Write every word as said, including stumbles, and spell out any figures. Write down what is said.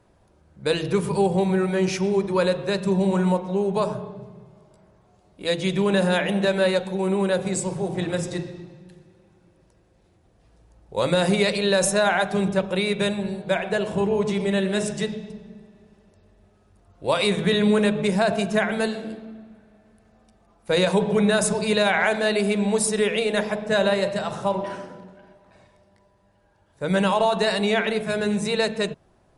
بل دفئهم المنشود ولذتهم المطلوبة يجدونها عندما يكونون في صفوف المسجد، وما هي إلا ساعة تقريبا بعد الخروج من المسجد، وإذ بالمنبهات تعمل فيهب الناس إلى عملهم مسرعين حتى لا يتأخروا. فمن أراد أن يعرف منزلة